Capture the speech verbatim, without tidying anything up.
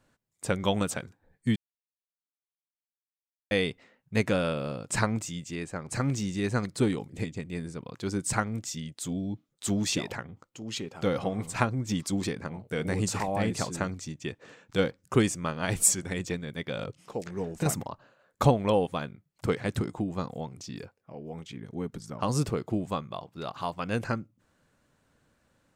成功的成，玉在那个昌吉街上，昌吉街上最有名的一间店是什么？就是昌吉猪猪血汤，猪血汤，对，红昌吉猪血汤的那一那一条昌吉街，对 ，Chris 蛮爱吃那一间的那个控肉饭，那什么、啊、控肉饭。腿还腿裤饭，我忘记了，好，我忘记了，我也不知道，好像是腿裤饭吧，我不知道。好，反正他